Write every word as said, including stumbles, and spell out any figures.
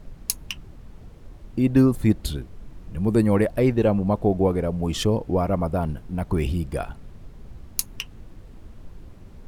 Idul Fitr ni muthenya uria aithiramu makungwagira mwisho wa Ramadhan na kwihinga.